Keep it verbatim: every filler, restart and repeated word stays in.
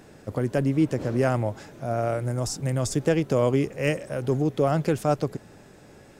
La qualità di vita che abbiamo eh, nei, nostri, nei nostri territori è dovuto anche al fatto che